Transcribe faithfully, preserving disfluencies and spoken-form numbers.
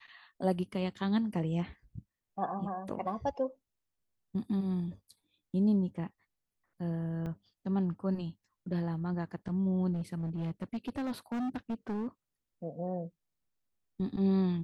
Lagi kayak kangen kali ya, Heeh, heeh. gitu. Kenapa tuh? Mm-mm. Ini nih Kak, eh, temanku nih, udah lama gak ketemu nih sama dia, tapi kita lost kontak gitu. Mm-mm. Mm-mm.